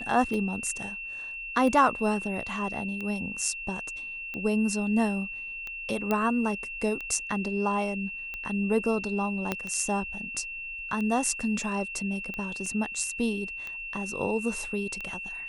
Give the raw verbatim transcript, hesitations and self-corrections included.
earthly monster. I doubt whether it had any wings, but, wings or no, it ran like a goat and a lion, and wriggled along like a serpent, and thus contrived to make about as much speed as all the three together.